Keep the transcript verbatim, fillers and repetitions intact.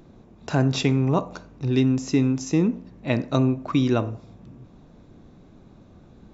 Tan Cheng Lock Lin Hsin Hsin and Ng Quee Lam